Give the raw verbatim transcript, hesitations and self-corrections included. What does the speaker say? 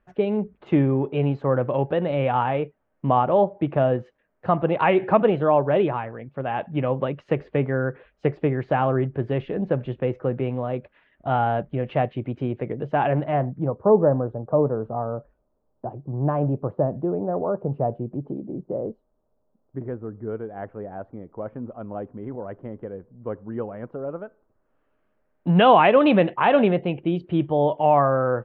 asking to any sort of open A I model, because company I companies are already hiring for that, you know, like six figure, six figure salaried positions of just basically being like, uh, you know, ChatGPT figured this out. And, and, you know, programmers and coders are like ninety percent doing their work in ChatGPT these days. Because they're good at actually asking it questions, unlike me, where I can't get a like real answer out of it. No, I don't even, I don't even think these people are